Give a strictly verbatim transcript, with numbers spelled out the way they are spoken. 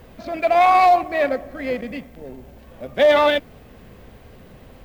That all men are created equal. They are in